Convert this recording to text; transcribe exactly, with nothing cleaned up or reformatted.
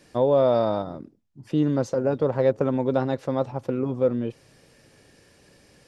هو في المسلات والحاجات اللي موجودة هناك في متحف اللوفر مش